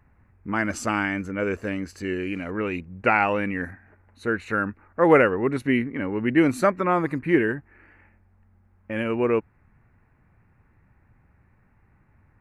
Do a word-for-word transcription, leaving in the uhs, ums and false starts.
minus signs and other things to, you know, really dial in your search term or whatever. We'll just be, you know, we'll be doing something on the computer, and it would